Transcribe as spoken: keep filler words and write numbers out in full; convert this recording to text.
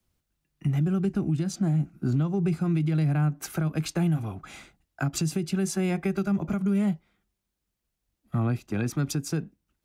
Nebylo by to úžasné? Znovu bychom viděli hrát Frau Ecksteinovou a přesvědčili se, jaké to tam opravdu je. Ale chtěli jsme přece...